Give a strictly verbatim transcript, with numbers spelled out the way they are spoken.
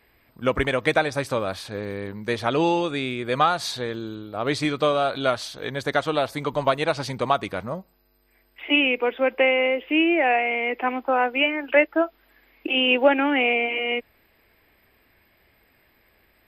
Lo primero, ¿qué tal estáis todas? Eh, de salud y demás. El, habéis sido todas, las, en este caso, las cinco compañeras asintomáticas, ¿no? Sí, por suerte sí, eh, estamos todas bien, el resto. Y bueno, eh,